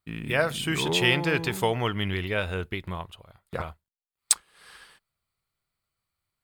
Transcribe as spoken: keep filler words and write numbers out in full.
Jeg synes, jo. jeg tjente det formål, min vælger havde bedt mig om, tror jeg. Ja.